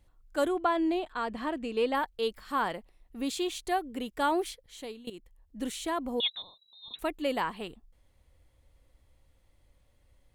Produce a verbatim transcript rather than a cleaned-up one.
करूबांने आधार दिलेला एक हार विशिष्ट ग्रीकांश शैलीत दृश्याभोवती गुरफटलेला आहे.